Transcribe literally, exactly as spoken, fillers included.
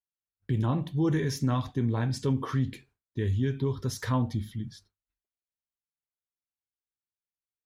Benannt wurde es nach dem Limestone Creek, der hier durch das County fließt.